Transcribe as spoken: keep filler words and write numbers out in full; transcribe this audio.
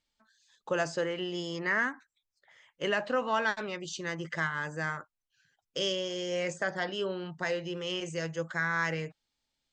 con la sorellina e la trovò la mia vicina di casa. E è stata lì un paio di mesi a giocare